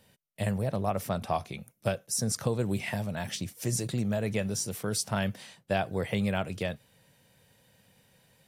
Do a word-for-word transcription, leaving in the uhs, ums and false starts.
And we had a lot of fun talking. But since COVID, we haven't actually physically met again. This is the first time that we're hanging out again.